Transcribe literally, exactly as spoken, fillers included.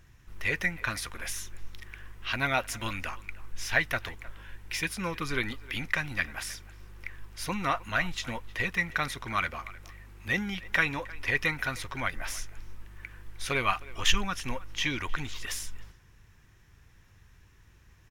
定点観測です。花がつぼんだ、咲いたと季節の訪れに敏感になります。そんな毎日の定点観測もあれば、年にいっかいの定点観測もあります。それはお正月のじゅうろくにちです。